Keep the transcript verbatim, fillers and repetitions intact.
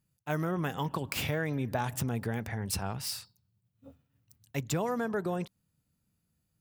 I remember my uncle carrying me back to my grandparents' house. I don't remember going